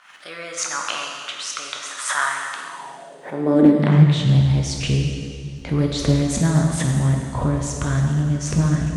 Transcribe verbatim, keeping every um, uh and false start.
There is no age or state of society or mode of action in history to which there is not someone corresponding in his line.